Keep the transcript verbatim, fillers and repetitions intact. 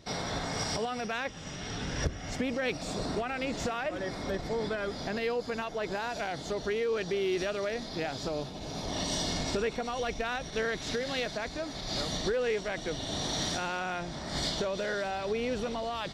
Along the back, speed brakes, one on each side. Oh, they, they fold out. And they open up like that. Uh, so for you, it'd be the other way. Yeah, so so they come out like that. They're extremely effective, yep. Really effective. Uh, so they're uh, we use them a lot.